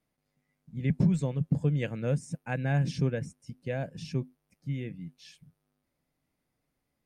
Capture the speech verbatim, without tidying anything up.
Il épouse en premières noces Anna Scholastica Chodkiewicz.